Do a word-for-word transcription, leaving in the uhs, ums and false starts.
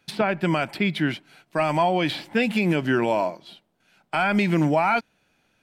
Cite to my teachers, for I'm always thinking of your laws. I'm even wise